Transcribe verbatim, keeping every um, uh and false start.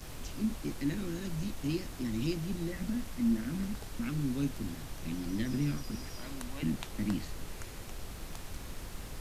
اللي انا بقولها لك دي هي يعني هي دي اللعبه اللي عملت العاب الموبايل كلها، يعني اللعبه دي عملت العاب الموبايل باريس.